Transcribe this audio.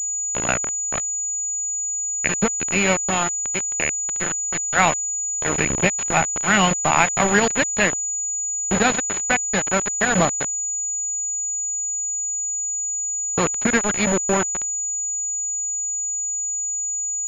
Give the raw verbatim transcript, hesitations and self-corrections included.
Neocon dictator out. They're being slapped around by a real dictator who doesn't respect them, doesn't care about them. So it's two different evil forces.